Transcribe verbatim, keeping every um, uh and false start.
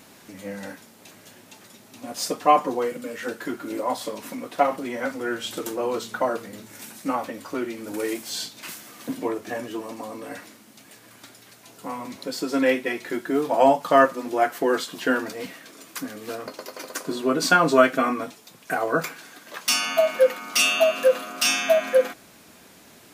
in here. That's the proper way to measure a cuckoo also, from the top of the antlers to the lowest carving, not including the weights or the pendulum on there. Um, this is an eight-day cuckoo, all carved in the Black Forest of Germany. And uh, this is what it sounds like on the hour.